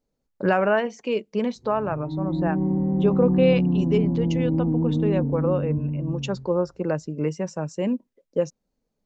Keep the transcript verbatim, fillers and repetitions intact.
La verdad es que tienes toda la razón, o sea, yo creo que, y de, de hecho yo tampoco estoy de acuerdo en, en muchas cosas que las iglesias hacen, ya